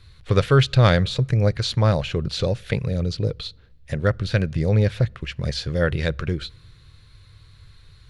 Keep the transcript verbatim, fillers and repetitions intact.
For the first time, something like a smile showed itself faintly on his lips, and represented the only effect which my severity had produced.